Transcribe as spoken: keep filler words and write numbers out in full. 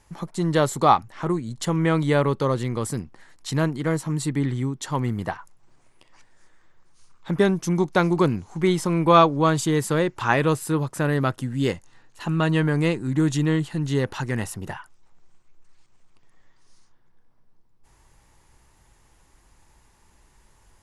확진자 수가 하루 이천 명 이하로 떨어진 것은 지난 일월 삼십일 이후 처음입니다. 한편 중국 당국은 후베이성과 우한시에서의 바이러스 확산을 막기 위해 삼만여 명의 의료진을 현지에 파견했습니다.